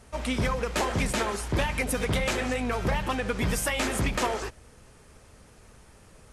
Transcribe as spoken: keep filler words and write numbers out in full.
Yoda poke his nose back into the game and they know rap will never be the same as before.